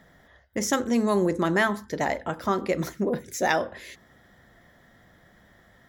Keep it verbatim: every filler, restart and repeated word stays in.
There's something wrong with my mouth today. I can't get my words out.